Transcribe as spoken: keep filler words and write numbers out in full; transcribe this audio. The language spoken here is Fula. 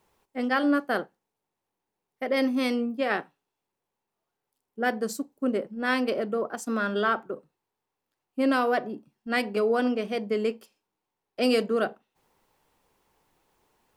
E ngal natal eɗen hen jiya ladde sukkunde nange e dow asman labɗo hina waɗi nagge wonge hedde lekki e nge dura.